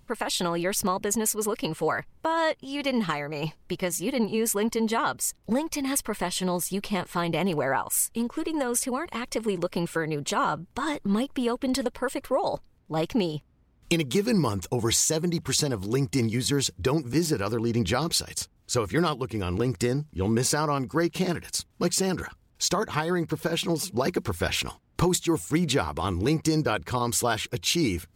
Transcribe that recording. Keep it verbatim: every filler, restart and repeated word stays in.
Professional your small business was looking for. But you didn't hire me because you didn't use LinkedIn Jobs. LinkedIn has professionals you can't find anywhere else, including those who aren't actively looking for a new job, but might be open to the perfect role, like me. In a given month, over seventy percent of LinkedIn users don't visit other leading job sites. So if you're not looking on LinkedIn, you'll miss out on great candidates like Sandra. Start hiring professionals like a professional. Post your free job on linkedin dot com slash achieve